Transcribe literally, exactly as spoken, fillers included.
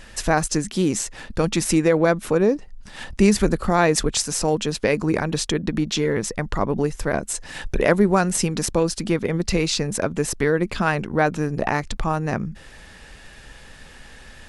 as fast as geese. Don't you see they're web-footed? These were the cries which the soldiers vaguely understood to be jeers and probably threats, but every one seemed disposed to give imitations of this spirited kind rather than to act upon them.